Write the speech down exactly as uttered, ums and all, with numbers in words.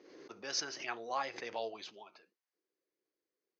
the business and life they've always wanted.